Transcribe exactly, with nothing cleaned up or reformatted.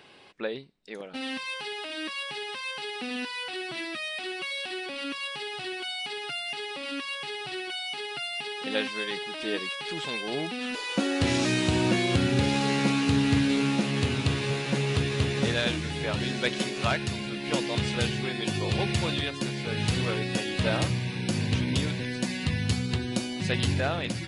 play et voilà. Et là je vais l'écouter avec tout son groupe. Et là je vais faire une backing track, donc je ne peux plus entendre cela jouer mais je peux reproduire ce que cela joue avec ma guitare. Je mute sa guitare et tout